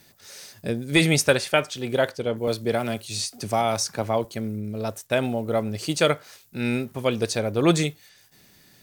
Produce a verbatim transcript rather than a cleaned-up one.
Wiedźmin Stary Świat, czyli gra, która była zbierana jakieś dwa z kawałkiem lat temu, ogromny hicior, powoli dociera do ludzi.